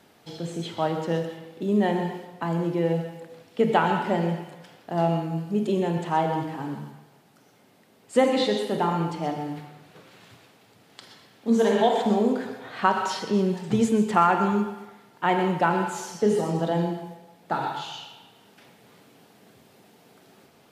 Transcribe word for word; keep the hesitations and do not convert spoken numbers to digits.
dass ich heute Ihnen einige Gedanken ähm, mit Ihnen teilen kann. Sehr geschätzte Damen und Herren, unsere Hoffnung hat in diesen Tagen einen ganz besonderen Touch.